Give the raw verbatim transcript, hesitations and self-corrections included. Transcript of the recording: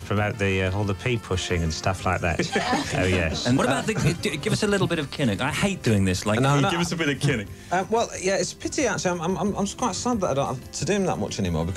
promote the uh, all the pea pushing and stuff like that. Oh yes. And what about the? Give us a little bit of Kinnock. I hate doing this. Like, no, no, give us a bit of Kinnock. Uh, well, yeah, it's a pity actually. I'm I'm I'm quite sad that I don't have to do him that much anymore.